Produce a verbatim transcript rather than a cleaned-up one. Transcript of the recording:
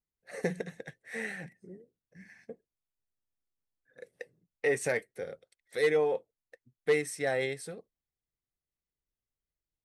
Exacto. Pero pese a eso,